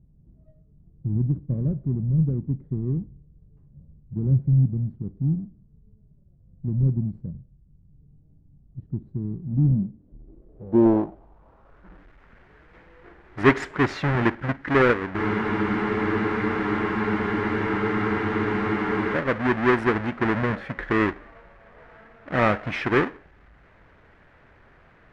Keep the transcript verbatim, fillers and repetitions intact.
Je veux dire par là que le monde a été créé de l'infini béni soit-il le mois de Nissan. Puisque c'est l'une des expressions les plus claires de Rabbi Eliezer dit que le monde fut créé à Tishré,